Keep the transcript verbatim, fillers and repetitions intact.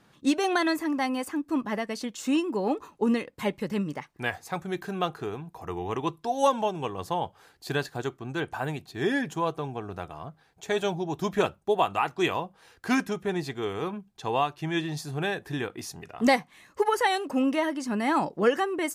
이백만 원 상당의 상품 받아가실 주인공 오늘 발표됩니다. 네, 상품이 큰 만큼 거르고 거르고 또 한 번 걸러서 지라시 가족분들 반응이 제일 좋았던 걸로다가 최종 후보 두 편 뽑아놨고요. 그 두 편이 지금 저와 김효진 씨 손에 들려 있습니다. 네, 후보 사연 공개하기 전에요. 월간 베스트